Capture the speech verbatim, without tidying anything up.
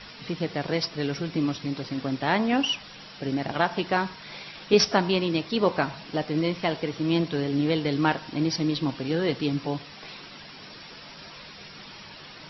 superficie terrestre en los últimos ciento cincuenta años, primera gráfica. Es también inequívoca la tendencia al crecimiento del nivel del mar en ese mismo periodo de tiempo.